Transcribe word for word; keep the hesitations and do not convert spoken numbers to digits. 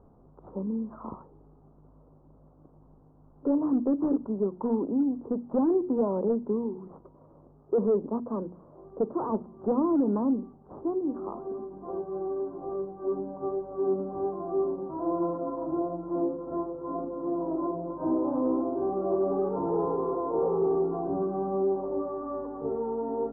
چه میخوای؟ دلم ببردی و گویی که جان بیاره دوست، به حیرتم که تو از جان من چه میخوای؟